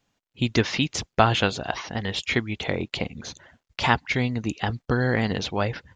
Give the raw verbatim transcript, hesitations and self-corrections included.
He defeats Bajazeth and his tributary kings, capturing the emperor and his wife,